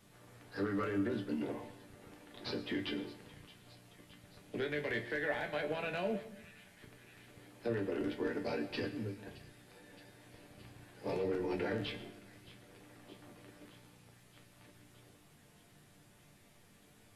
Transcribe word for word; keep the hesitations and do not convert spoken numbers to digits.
Everybody in Lisbon know, except you two. Well, did anybody figure I might want to know? Everybody was worried about it, kid, but... well, nobody wanted to hurt you.